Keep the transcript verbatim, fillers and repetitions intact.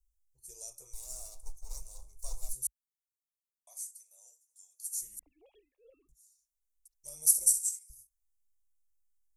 Porque lá também a procura é enorme. Talvez eu acho que não, do, do Chile. Mas, mas faz sentido.